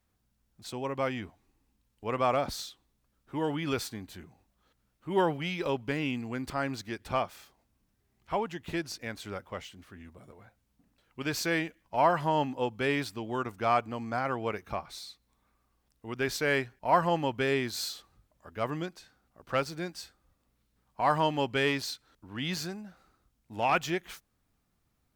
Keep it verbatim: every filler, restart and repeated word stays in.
And so what about you? What about us? Who are we listening to? Who are we obeying when times get tough? How would your kids answer that question for you, by the way? Would they say, our home obeys the word of God no matter what it costs? Or would they say, our home obeys our government, our president? Our home obeys reason, logic?